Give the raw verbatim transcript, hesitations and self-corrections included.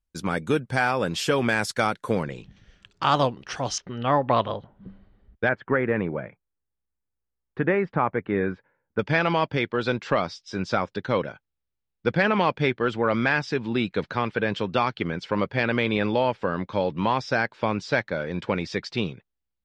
is my good pal and show mascot, Corny. I don't trust nobody. That's great anyway. Today's topic is the Panama Papers and trusts in South Dakota. The Panama Papers were a massive leak of confidential documents from a Panamanian law firm called Mossack Fonseca in twenty sixteen.